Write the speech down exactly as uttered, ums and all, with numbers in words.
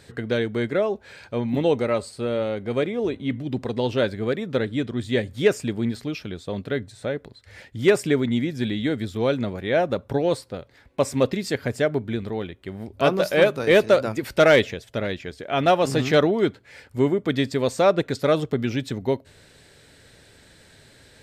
когда-либо играл, много раз э, говорил и буду продолжать говорить, дорогие друзья, если вы не слышали саундтрек Disciples, если вы не видели ее визуального ряда, просто посмотрите хотя бы, блин, ролики. Это, это, это да. вторая часть, вторая часть. Она вас угу. очарует, вы выпадете в осадок и сразу побежите в ГОГ.